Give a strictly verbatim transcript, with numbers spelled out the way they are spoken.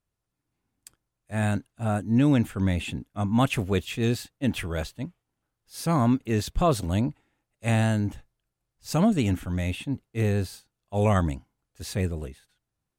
and uh, new information, uh, much of which is interesting. Some is puzzling, and some of the information is alarming, to say the least.